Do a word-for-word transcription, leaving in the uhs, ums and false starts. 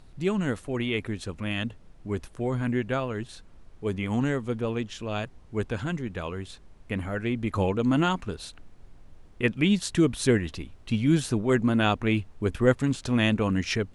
The owner of forty acres of land worth four hundred dollars or the owner of a village lot worth one hundred dollars can hardly be called a monopolist. It leads to absurdity to use the word monopoly with reference to land ownership